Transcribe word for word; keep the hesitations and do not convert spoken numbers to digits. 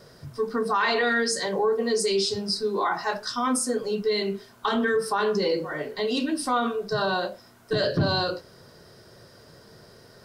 for providers and organizations who are have constantly been underfunded, and even from the the, the